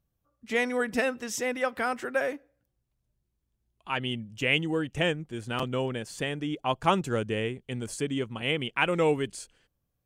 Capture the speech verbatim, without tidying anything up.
January tenth is Sandy Alcantara Day? I mean, January tenth is now known as Sandy Alcantara Day in the city of Miami. I don't know if it's